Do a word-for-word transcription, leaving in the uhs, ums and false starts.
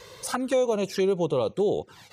삼 개월간의 추이를 보더라도